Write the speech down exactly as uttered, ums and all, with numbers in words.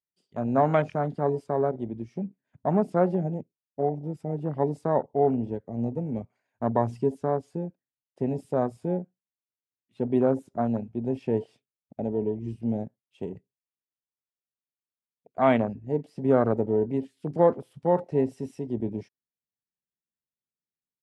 Yani normal şu anki halı sahalar gibi düşün ama sadece, hani, orada sadece halı saha olmayacak, anladın mı? Ha, basket sahası, tenis sahası, işte biraz aynen bir de şey, hani böyle yüzme şeyi. Aynen hepsi bir arada böyle bir spor spor tesisi gibi düşün.